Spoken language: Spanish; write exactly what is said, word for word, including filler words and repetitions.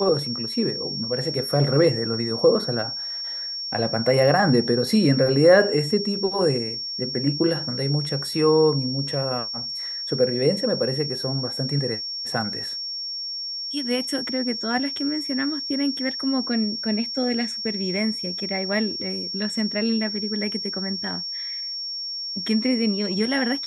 juegos inclusive, o me parece que fue al revés, de los videojuegos a la, a la pantalla grande, pero sí, en realidad este tipo de, de películas donde hay mucha acción y mucha supervivencia me parece que son bastante interesantes. Y de hecho creo que todas las que mencionamos tienen que ver como con, con esto de la supervivencia, que era igual eh, lo central en la película que te comentaba. Qué entretenido. Yo la verdad es que